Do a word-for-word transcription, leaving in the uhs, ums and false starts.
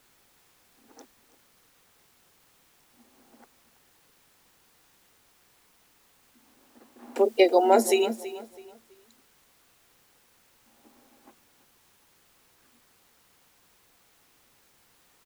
Porque, ¿cómo así?